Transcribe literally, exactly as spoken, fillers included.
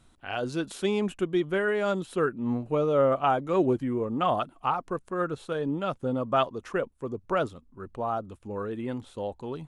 As it seems to be very uncertain whether I go with you or not, I prefer to say nothing about the trip for the present," replied the Floridian sulkily.